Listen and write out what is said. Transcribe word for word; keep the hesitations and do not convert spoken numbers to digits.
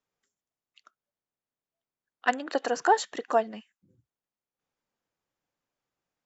Анекдот расскажешь прикольный?